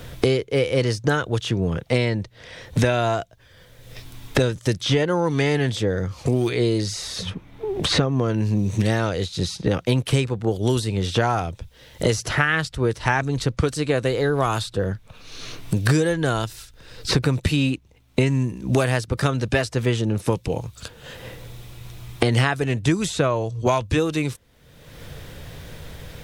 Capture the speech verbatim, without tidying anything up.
It, it it is not what you want. And the the the general manager, who is someone who now is just, you know, incapable of losing his job, is tasked with having to put together a roster good enough to compete in what has become the best division in football, and having to do so while building